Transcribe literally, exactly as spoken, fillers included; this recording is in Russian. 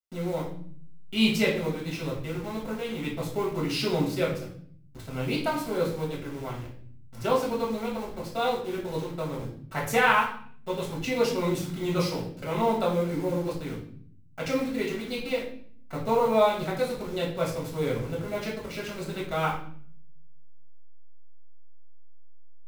него и те пилоты тысячи лет первого направления, ведь поскольку решил он в сердце установить там свое свободное пребывание, сделал себе подобным методом, поставил или положил там его. Хотя что-то случилось, что он все-таки не дошел. Все равно он там его руку остает. О чем идет речь? О бедняке, которого не хотят затруднять пластиком свою эру. Например, человека, пришедшего издалека,